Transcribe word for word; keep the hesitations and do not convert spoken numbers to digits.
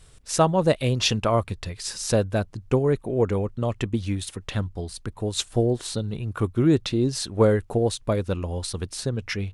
Some of the ancient architects said that the Doric order ought not to be used for temples because faults and incongruities were caused by the loss of its symmetry.